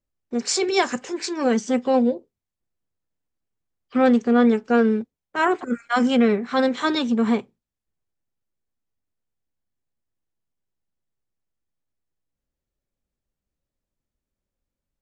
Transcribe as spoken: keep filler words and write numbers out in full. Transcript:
뭐 취미와 같은 친구가 있을 거고. 그러니까 난 약간 따로따로 이야기를 하는 편이기도 해.